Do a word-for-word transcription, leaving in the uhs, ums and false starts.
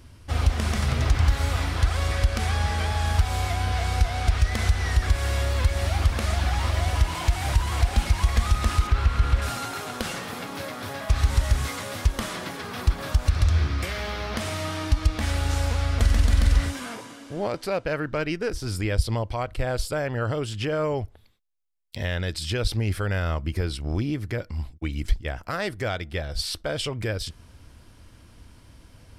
What's up, everybody? This is the S M L Podcast. I am your host, Joe, and it's just me for now because we've got, we've, yeah, I've got a guest, special guest,